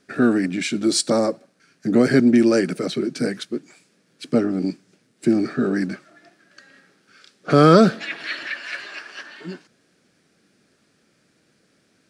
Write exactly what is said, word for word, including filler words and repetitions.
hurried. You should just stop and go ahead and be late if that's what it takes, but it's better than feeling hurried. Huh?